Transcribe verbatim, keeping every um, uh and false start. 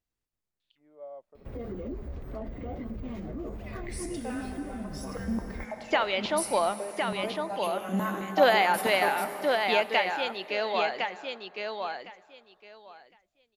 校园生活，校园生活，对呀、啊，对呀、啊，对、啊，也感谢你给我，也感谢你给我，感谢你给我。